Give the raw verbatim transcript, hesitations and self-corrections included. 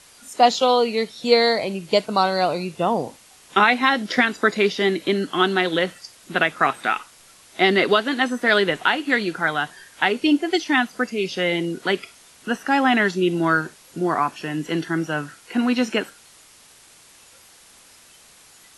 special. You're here and you get the monorail or you don't. I had transportation in on my list that I crossed off. And it wasn't necessarily this. I hear you, Carla. I think that the transportation, like, the Skyliners need more more options in terms of, can we just get